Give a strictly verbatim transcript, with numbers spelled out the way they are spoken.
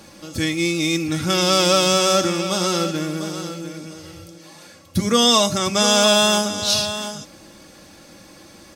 این هر منه تو راهمش